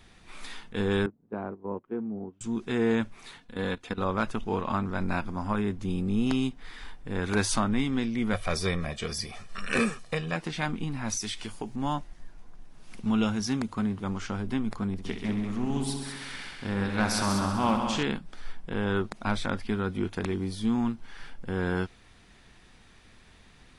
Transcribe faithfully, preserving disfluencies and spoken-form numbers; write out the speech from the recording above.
در واقع موضوع تلاوت قرآن و نغمه های دینی، رسانه ملی و فضای مجازی. علتش هم این هستش که خب ما ملاحظه میکنید و مشاهده میکنید که امروز رسانه ها، چه عرض شود که رادیو تلویزیون،